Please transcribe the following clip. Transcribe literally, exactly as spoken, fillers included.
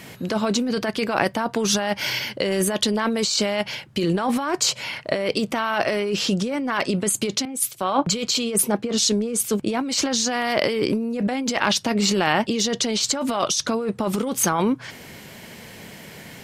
dochodzimy do takiego etapu, że zaczynamy się pilnować i ta higiena i bezpieczeństwo dzieci jest na pierwszym miejscu. Ja myślę, że nie będzie aż tak źle i że częściowo szkoły powrócą.